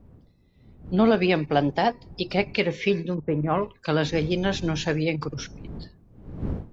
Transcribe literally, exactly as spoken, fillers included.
No l'havien plantat i crec que era fill d'un pinyol que les gallines no s'havien cruspit.